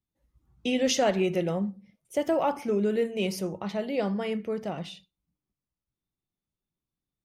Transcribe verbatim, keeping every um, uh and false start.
Ilu xahar jgħidilhom setgħu qatlulu lil niesu għax għalihom ma jimpurtax.